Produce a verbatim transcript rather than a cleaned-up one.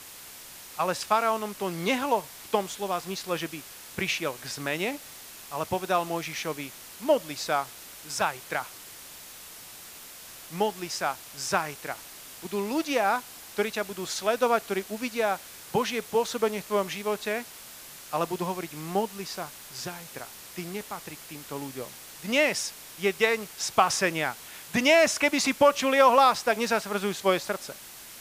Ale s faraónom to nehlo v tom slova zmysle, že by prišiel k zmene, ale povedal Mojžišovi, modli sa zajtra. Modli sa zajtra. Budú ľudia, ktorí ťa budú sledovať, ktorí uvidia Božie pôsobenie v tvojom živote, ale budú hovoriť, modli sa zajtra. Ty nepatrí k týmto ľuďom. Dnes je deň spasenia. Dnes, keby si počul jeho hlas, tak nezasvrzuj svoje srdce.